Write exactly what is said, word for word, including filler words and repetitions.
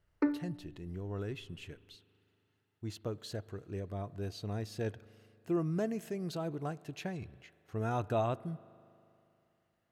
tented in your relationships. We spoke separately about this, and I said, there are many things I would like to change from our garden